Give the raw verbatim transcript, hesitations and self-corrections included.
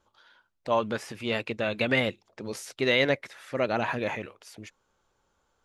تقعد بس فيها كده جمال، تبص كده عينك تتفرج على حاجة حلوة بس مش